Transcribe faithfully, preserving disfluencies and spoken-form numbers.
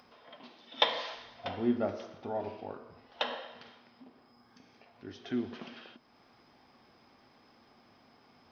I believe that's the throttle port. There's two.